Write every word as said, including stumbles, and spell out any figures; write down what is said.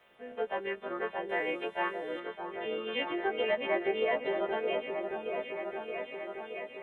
También son una falta de ética. Yo pienso que la vida sería de todas las